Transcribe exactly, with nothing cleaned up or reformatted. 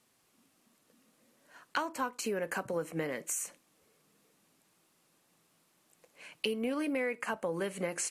I'll talk to you in a couple of minutes. A newly married couple live next